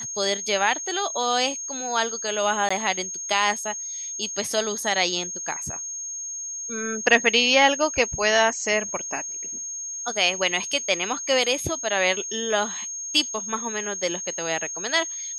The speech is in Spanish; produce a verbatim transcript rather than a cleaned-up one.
poder llevártelo o es como algo que lo vas a dejar en tu casa y pues solo usar ahí en tu casa? Mm, preferiría algo que pueda ser portátil. Ok, bueno, es que tenemos que ver eso para ver los tipos más o menos de los que te voy a recomendar.